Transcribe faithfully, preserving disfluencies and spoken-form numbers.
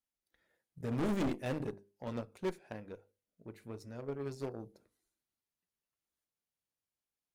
The movie ended on a cliffhanger which was never resolved.